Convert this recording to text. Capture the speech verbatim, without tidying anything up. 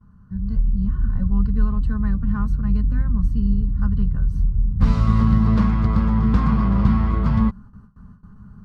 And yeah, I will give you a little tour of my open house when I get there, and we'll see how the day goes.